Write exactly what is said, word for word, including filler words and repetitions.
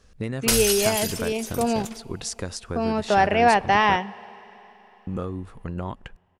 Sí, ella así es como, como toda arrebatada. Mauve or not.